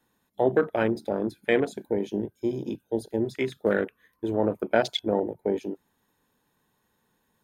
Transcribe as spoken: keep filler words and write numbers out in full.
Albert Einstein's famous equation E equals mc squared is one of the best known equations.